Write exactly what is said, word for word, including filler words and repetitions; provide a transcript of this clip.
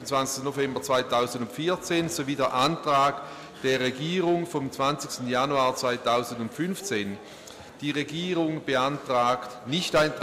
zwanzigsten November zweitausendvierzehn sowie der Antrag der Regierung vom zwanzigsten Januar zweitausendfünfzehn. Die Regierung beantragt Nichteintreten.